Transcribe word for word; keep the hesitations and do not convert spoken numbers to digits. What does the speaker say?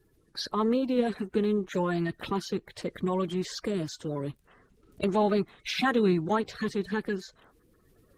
our media have been enjoying a classic technology scare story involving shadowy white-hatted hackers